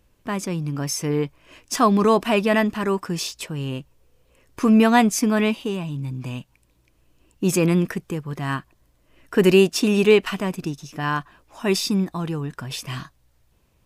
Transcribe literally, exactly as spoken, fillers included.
빠져 있는 것을 처음으로 발견한 바로 그 시초에 분명한 증언을 해야 했는데 이제는 그때보다 그들이 진리를 받아들이기가 훨씬 어려울 것이다.